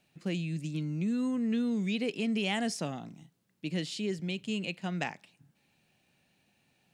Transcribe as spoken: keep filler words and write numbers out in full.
play you the new, new Rita Indiana song because she is making a comeback.